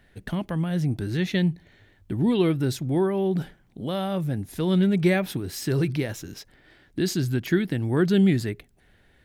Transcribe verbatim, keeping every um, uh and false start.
the compromising position, the ruler of this world, love, and filling in the gaps with silly guesses. This is The Truth in Words and Music.